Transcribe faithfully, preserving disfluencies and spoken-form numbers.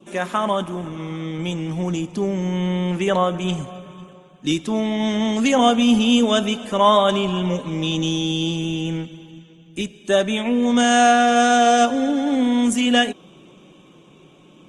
حرج منه لتنذر به لتنذر به وذكرى للمؤمنين اتبعوا ما أنزل